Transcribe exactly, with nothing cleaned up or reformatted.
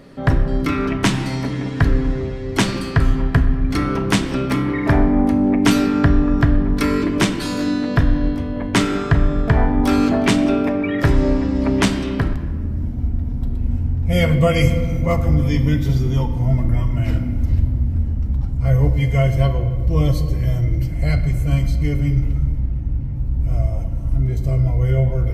Hey everybody, welcome to the Adventures of the Oklahoma Gruntman. I hope you guys have a blessed and happy Thanksgiving. Uh, I'm just on my way over to